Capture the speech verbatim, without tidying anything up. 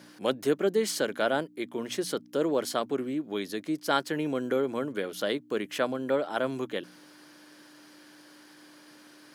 मध्य प्रदेश सरकारान एकुणशे सत्तर वर्सापूर्वी वैजकी चांचणी मंडळ म्हूण वेवसायीक परीक्षा मंडळ आरंभ केलें.